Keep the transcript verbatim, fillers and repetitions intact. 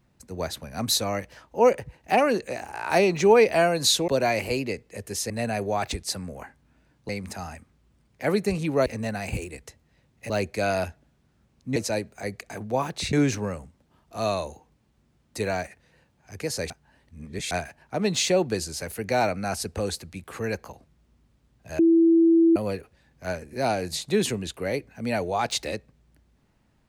The West Wing. I'm sorry. Or Aaron, I enjoy Aaron Sorkin, but I hate it at the same. And then I watch it some more. Same time. Everything he writes, and then I hate it. Like, uh, it's, I, I, I watch Newsroom. Oh, did I? I guess I. Uh, I'm in show business. I forgot I'm not supposed to be critical. Uh, you know what? Uh, uh, Newsroom is great. I mean, I watched it.